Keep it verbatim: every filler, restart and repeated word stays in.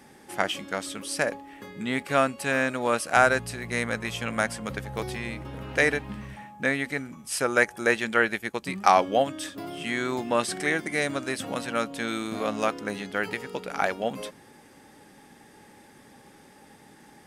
Fashion costume set. New content was added to the game. Additional maximum difficulty updated. Now you can select legendary difficulty. I won't. You must clear the game at least once in order to unlock legendary difficulty. I won't.